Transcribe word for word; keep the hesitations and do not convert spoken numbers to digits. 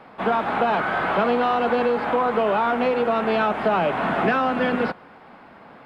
Drops back. Coming on a bit is Forgo, our native on the outside. Now and then the